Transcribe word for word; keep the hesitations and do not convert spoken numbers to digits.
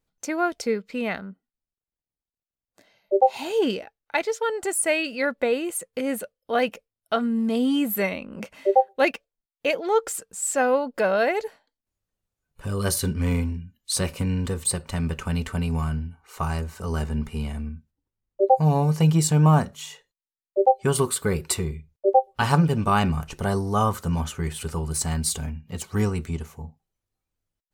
two oh two p.m. Hey, I just wanted to say your base is, like, amazing. Like, it looks so good. Pearlescent Moon, second of September twenty twenty-one, five eleven p.m. Oh, thank you so much. Yours looks great too. I haven't been by much, but I love the moss roofs with all the sandstone. It's really beautiful.